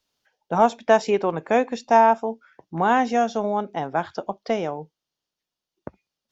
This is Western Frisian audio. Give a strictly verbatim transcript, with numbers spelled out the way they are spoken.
De hospita siet oan de keukenstafel, moarnsjas oan en wachte op Theo.